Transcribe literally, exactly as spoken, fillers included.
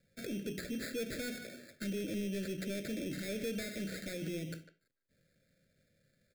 und Betriebswirtschaft an den Universitäten in Heidelberg und Freiburg.